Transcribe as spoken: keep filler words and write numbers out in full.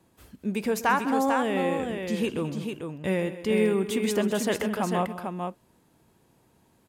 Vi kan jo starte, kan med, starte med øh, de helt unge. De helt unge. Øh, det er jo typisk dem, der selv kan komme op. Komme op.